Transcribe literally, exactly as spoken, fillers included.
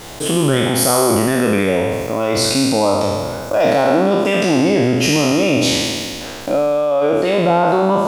Tudo bem com saúde, né, Gabriel? Então é isso que importa. Ué, cara, no meu tempo livre, ultimamente, uh, eu tenho dado uma